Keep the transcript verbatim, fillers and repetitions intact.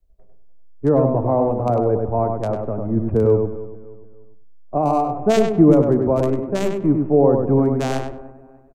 here on the Harland Highway Podcast on YouTube. Uh, thank you, everybody. Thank you for doing that.